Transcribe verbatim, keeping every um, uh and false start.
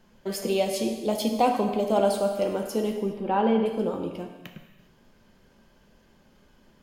austriaci, la città completò la sua affermazione culturale ed economica.